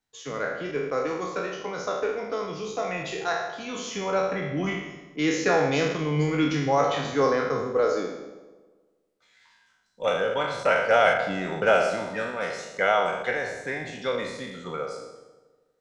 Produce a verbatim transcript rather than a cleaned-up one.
Senhor aqui, deputado, eu gostaria de começar perguntando justamente a que o senhor atribui esse aumento no número de mortes violentas no Brasil? Olha, é bom destacar que o Brasil vinha numa escala crescente de homicídios no Brasil.